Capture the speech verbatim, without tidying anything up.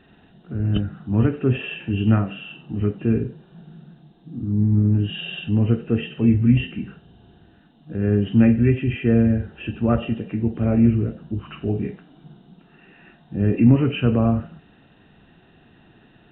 Może ktoś z nas, może ty, może ktoś z twoich bliskich znajdujecie się w sytuacji takiego paraliżu jak ów człowiek. I może trzeba